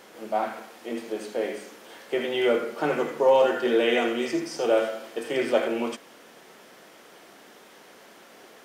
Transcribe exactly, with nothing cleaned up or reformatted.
and back into this space, giving you a kind of a broader delay on music so that it feels like a much